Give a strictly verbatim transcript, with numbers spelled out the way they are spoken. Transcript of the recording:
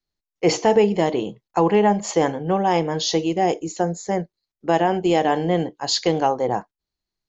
Eztabaidari aurrerantzean nola eman segida izan zen Barandiaranen azken galdera.